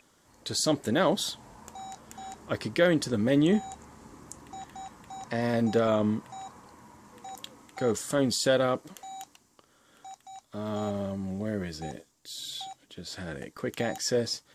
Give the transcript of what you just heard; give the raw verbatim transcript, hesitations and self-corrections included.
to something else, I could go into the menu and um, go phone setup. Um, where is it? I just had it. Quick access.